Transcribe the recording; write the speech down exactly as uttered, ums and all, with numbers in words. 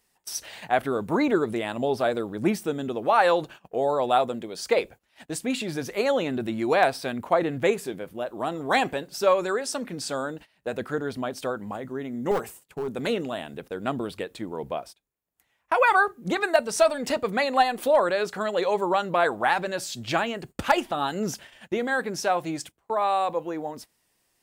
after a breeder of the animals either release them into the wild or allow them to escape. The species is alien to the U S and quite invasive if let run rampant, so there is some concern that the critters might start migrating north toward the mainland if their numbers get too robust. However, given that the southern tip of mainland Florida is currently overrun by ravenous giant pythons, the American Southeast probably won't